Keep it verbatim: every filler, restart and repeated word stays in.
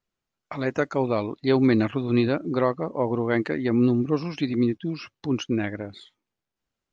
Aleta caudal lleument arrodonida, groga o groguenca i amb nombrosos i diminutius punts negres.